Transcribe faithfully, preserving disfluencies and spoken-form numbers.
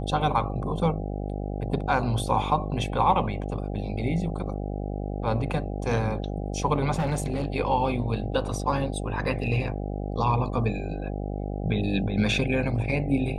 شغال على الكمبيوتر بتبقى المصطلحات مش بالعربي، بتبقى بالانجليزي وكده. فدي كانت آه، شغل مثلا الناس اللي هي الاي اي والداتا ساينس والحاجات اللي هي لها علاقه بال بال بالماشين ليرنينج والحاجات دي اللي